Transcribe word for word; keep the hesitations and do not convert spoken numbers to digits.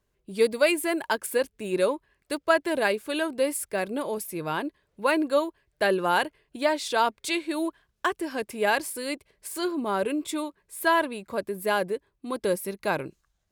یوٚدوے زن اکثر تیرو تہٕ پتہٕ رائفلو دٔسۍ کرنہٕ اوس یِوان، وۅں گوٚو تلوار یا شراپٕچہِ ہِوۍ اتھٕ ہتھیار سۭتۍ سٕہہ مارُن چھُ ساروےٕ کھۅتہٕ زیادٕ متٲثر کرُن۔